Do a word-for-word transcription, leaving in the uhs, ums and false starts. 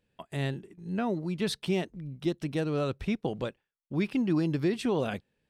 And no, we just can't get together with other people, but we can do individual activities.